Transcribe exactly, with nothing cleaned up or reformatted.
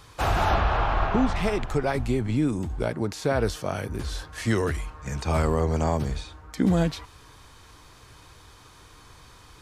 Whose head could I give you that would satisfy this fury? The entire Roman armies. Too much.